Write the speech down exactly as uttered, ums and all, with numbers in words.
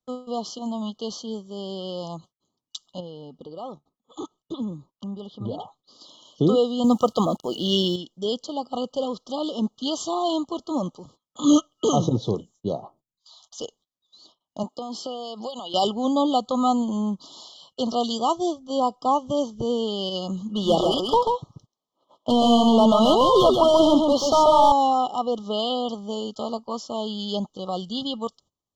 estuve haciendo mi tesis de eh, pregrado en biología marina. ¿Sí? Estuve viviendo en Puerto Montt y de hecho la carretera austral empieza en Puerto Montt. Hacia el sur, ya. Sí. Entonces, bueno, y algunos la toman en realidad desde acá, desde Villarrica, en la novena ya puedes empezar a, a ver verde y toda la cosa, y entre Valdivia y Puerto